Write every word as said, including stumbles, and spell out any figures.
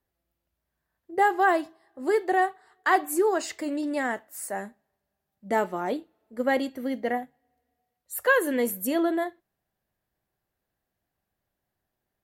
«Давай, выдра, одежкой меняться!» «Давай», — говорит выдра. Сказано, сделано.